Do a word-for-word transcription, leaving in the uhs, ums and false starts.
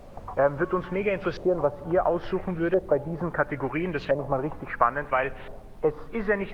Ähm, wird uns mega interessieren, was ihr aussuchen würdet bei diesen Kategorien. Das fände ich mal richtig spannend, weil es ist ja nicht